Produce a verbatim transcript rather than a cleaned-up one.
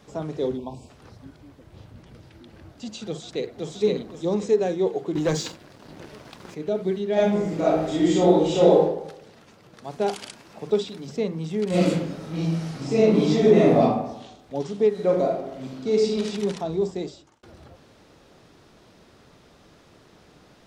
収めております。父としてすでによん世代を送り出し、セダブリラームズが重賞に勝、また今年にせんにじゅうねんはモズベッロが日系新州杯を制し、